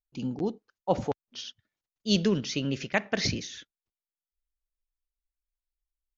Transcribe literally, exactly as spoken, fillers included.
contingut o fons i d'un significat precís.